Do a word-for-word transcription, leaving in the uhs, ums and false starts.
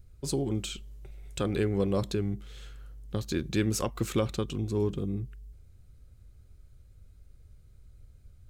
so und dann irgendwann nach dem, nachdem es abgeflacht hat und so, dann